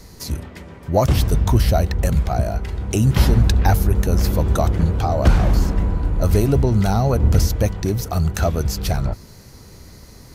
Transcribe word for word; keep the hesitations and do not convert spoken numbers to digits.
Watch the Kushite Empire, ancient Africa's forgotten powerhouse. Available now at Perspectives Uncovered's channel.